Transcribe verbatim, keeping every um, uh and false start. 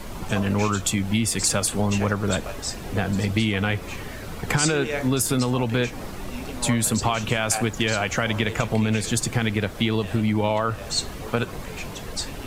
and in order to be successful in whatever that that may be. And I, I kind of listen a little bit to some podcasts with you. I try to get a couple minutes just to kind of get a feel of who you are. But